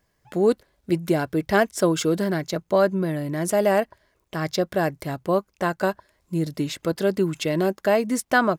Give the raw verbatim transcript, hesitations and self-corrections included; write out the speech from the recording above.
पूत विद्यापीठांत संशोधनाचें पद मेळयना जाल्यार ताचे प्राध्यापक ताका निर्देशपत्र दिवचे नात काय दिसता म्हाका.